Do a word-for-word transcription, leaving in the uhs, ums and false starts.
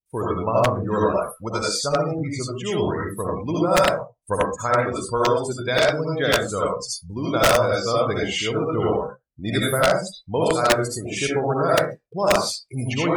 for the love of your life with a stunning piece of jewelry from Blue Nile. From timeless pearls to dazzling gemstones, Blue Nile has something she'll adore. Need it fast? Most items can ship overnight. Plus, enjoy